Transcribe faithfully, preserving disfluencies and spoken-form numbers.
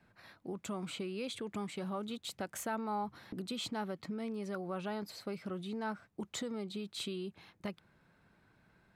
Uczą się jeść, uczą się chodzić. Tak samo gdzieś nawet my, nie zauważając w swoich rodzinach, uczymy dzieci tak